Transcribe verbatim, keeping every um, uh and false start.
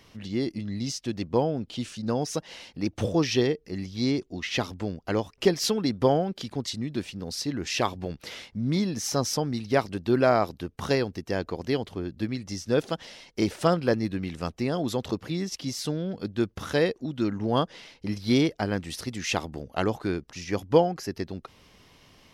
publié une liste des banques qui financent les projets liés au charbon. Alors, quelles sont les banques qui continuent de financer le charbon ? mille cinq cents milliards de dollars de prêts ont été accordés entre deux mille dix-neuf et fin de l'année deux mille vingt et un aux entreprises qui sont de près ou de loin liées à l'industrie du charbon. Alors que plusieurs banques s'étaient donc